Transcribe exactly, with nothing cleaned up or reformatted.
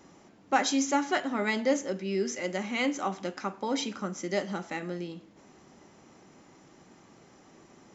but she suffered horrendous abuse at the hands of the couple she considered her family